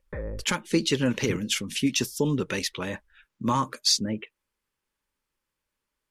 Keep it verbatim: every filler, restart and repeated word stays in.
The track featured an appearance from future Thunder bass player Mark Snake.